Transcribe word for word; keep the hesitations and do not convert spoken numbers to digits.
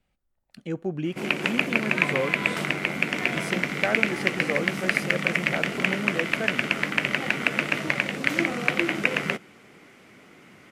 eu publico trinta e um episódios e sempre cada um desses episódios vai ser apresentado por uma mulher diferente.